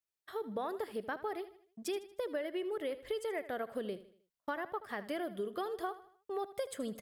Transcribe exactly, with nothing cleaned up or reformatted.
ବନ୍ଦ ହେବା ପରେ ଯେତେବେଳେ ବି ମୁଁ ରେଫ୍ରିଜରେଟର ଖୋଲେ ଖରାପ ଖାଦ୍ୟର ଦୁର୍ଗନ୍ଧ ମୋତେ ଛୁଇଁଥାଏ।